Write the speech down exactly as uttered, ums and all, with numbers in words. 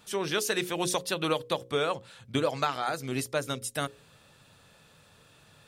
Ça les fait ressortir de leur torpeur, de leur marasme, l'espace d'un petit instant.